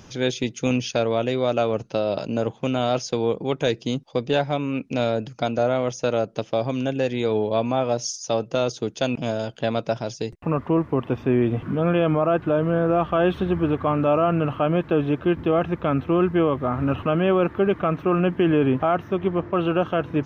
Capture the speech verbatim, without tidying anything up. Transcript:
راشي چون ښاروالۍ والا ورته نرخونه هر څه وټاکي، خو بیا هم دکانداران ورسره تفاهم نه لري او هماغه سودا سوچن قیمته خرڅوي. نو ټول پورته شوي دي. موږ امارات لامل دا خواهش چې په دکانداران نرخنامې توجیه کړي ته ورته کنټرول پې وکړه. نرخنامې ورکړي کنټرول نه پې لري، هر څوک په خپل زړه خرڅي.